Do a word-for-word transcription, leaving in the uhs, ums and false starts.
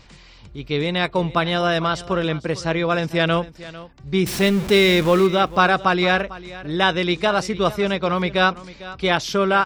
y que viene acompañado además por el empresario valenciano Vicente Boluda para paliar la delicada situación económica que asola